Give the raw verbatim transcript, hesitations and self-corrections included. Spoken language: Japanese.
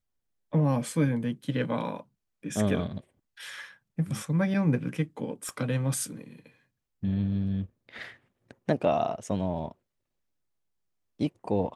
まあ、そうですね、できればですけど、うん。やっぱそんだけ読んでると結構疲れますね。うーん。なんか、その、一個